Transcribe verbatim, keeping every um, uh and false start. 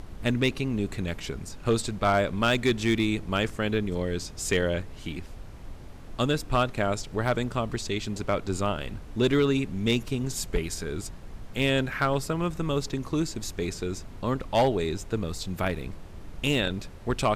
and Making New Connections, hosted by my good Judy, my friend and yours, Sarah Heath. On this podcast, we're having conversations about design, literally making spaces, and how some of the most inclusive spaces aren't always the most inviting. And we're talking